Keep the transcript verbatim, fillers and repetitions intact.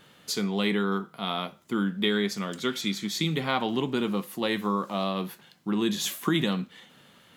and later uh, through Darius and Artaxerxes, who seem to have a little bit of a flavor of religious freedom.